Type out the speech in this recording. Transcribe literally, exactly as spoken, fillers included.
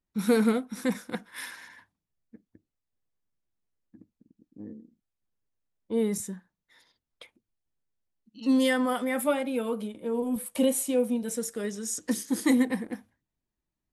Isso. Minha, ma- minha avó era yogi. Eu cresci ouvindo essas coisas.